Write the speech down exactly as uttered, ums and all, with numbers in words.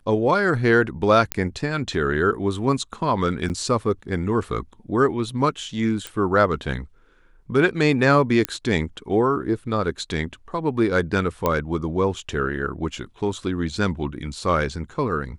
A wire-haired black and tan terrier was once common in Suffolk and Norfolk, where it was much used for rabbiting, but it may now be extinct, or, if not extinct, probably identified with the Welsh Terrier, which it closely resembled in size and coloring.